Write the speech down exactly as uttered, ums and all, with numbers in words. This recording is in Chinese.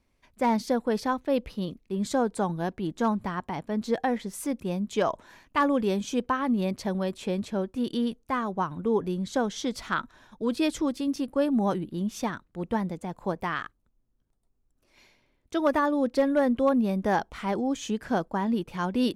占社会消费品零售总额比重达 百分之二十四点九， 大陆连续八年成为全球第一大网络零售市场，无接触经济规模与影响不断的在扩大。中国大陆争论多年的排污许可管理条例